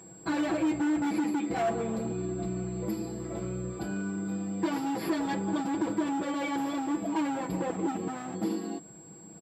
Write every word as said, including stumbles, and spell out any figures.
Ayah ibu di sisi kami, kami sangat membutuhkan belayan lembut ayah dan ibu.